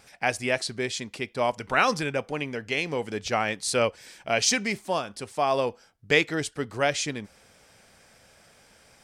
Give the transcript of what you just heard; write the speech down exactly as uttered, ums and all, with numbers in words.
as the exhibition kicked off. The Browns ended up winning their game over the Giants, so uh, should be fun to follow Baker's progression and